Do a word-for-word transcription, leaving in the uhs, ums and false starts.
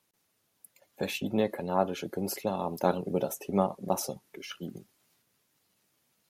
Verschiedene kanadische Künstler haben darin über das Thema „Wasser“ geschrieben.